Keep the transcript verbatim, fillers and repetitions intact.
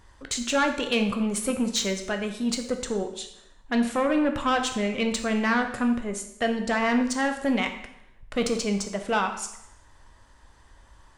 to dry the ink on the signatures by the heat of the torch, unfolding the parchment into a narrow compass than the diameter of the neck, put it into the flask.